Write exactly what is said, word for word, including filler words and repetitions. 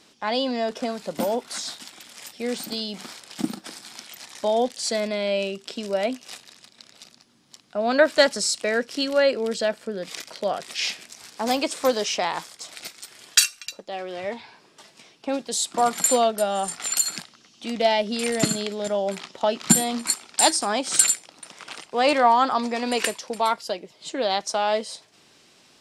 I didn't even know it came with the bolts. Here's the bolts and a keyway. I wonder if that's a spare keyway or is that for the clutch? I think it's for the shaft. Put that over there. Came with the spark plug uh, doodad here and the little pipe thing. That's nice. Later on, I'm going to make a toolbox like sort of that size.